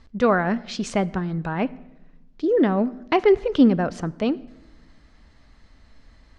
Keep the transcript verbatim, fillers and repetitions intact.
"Dora," she said by and by, "do you know, I've been thinking about something."